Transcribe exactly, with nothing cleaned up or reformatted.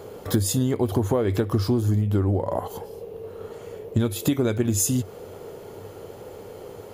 te signer autrefois avec quelque chose venu de Loire. Une entité qu'on appelle ici